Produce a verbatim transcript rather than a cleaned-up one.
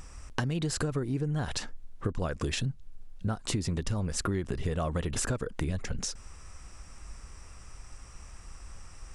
"I may discover even that," replied Lucian, not choosing to tell Miss Greaves that he had already discovered the entrance.